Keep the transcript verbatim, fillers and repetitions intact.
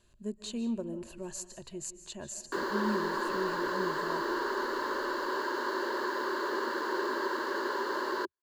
The Chamberlain thrust at his chest and nearly threw him over.